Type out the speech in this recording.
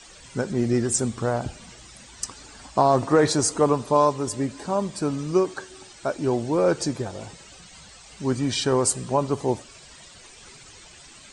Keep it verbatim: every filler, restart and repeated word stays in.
Let me lead us in prayer. Our gracious God and Father, as we come to look at your word together, would you show us wonderful